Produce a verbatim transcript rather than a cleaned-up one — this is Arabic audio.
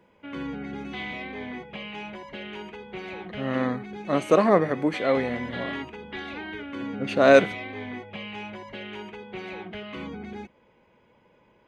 آه، أنا الصراحة ما باحبوش أوي يعني هو مش عارف.